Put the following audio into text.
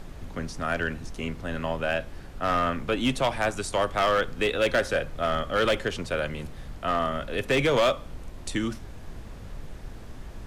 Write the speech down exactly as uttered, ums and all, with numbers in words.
Quinn Snyder and his game plan and all that. Um, but Utah has the star power. They, like I said, uh, or like Christian said, I mean, uh, if they go up two,